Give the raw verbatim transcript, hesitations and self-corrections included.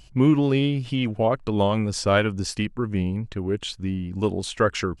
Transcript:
Moodily, he walked along the side of the steep ravine to which the little structure